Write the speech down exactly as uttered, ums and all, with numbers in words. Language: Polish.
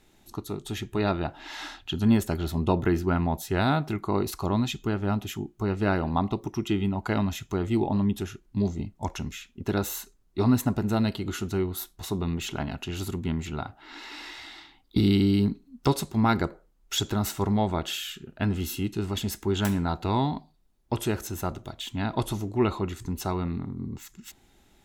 wszystko, co, co się pojawia. Czyli to nie jest tak, że są dobre i złe emocje, tylko skoro one się pojawiają, to się pojawiają. Mam to poczucie winy, okej, okay, ono się pojawiło, ono mi coś mówi o czymś. I teraz i ono jest napędzane jakiegoś rodzaju sposobem myślenia, czyli że zrobiłem źle. I to, co pomaga przetransformować N V C, to jest właśnie spojrzenie na to, o co ja chcę zadbać, nie? O co w ogóle chodzi w tym całym, w, w